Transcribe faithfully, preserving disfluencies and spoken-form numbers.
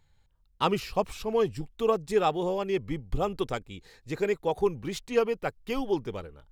আমি সবসময় যুক্তরাজ্যের আবহাওয়া নিয়ে বিভ্রান্ত থাকি, যেখানে কখন বৃষ্টি হবে তা কেউ বলতে পারে না।